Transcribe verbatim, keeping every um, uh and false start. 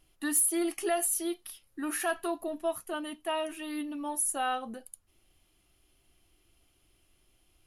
De style classique, le château comporte un étage et une mansarde.